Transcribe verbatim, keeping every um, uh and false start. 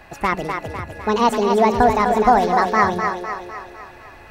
property when asking a U S Post Office employee about filing.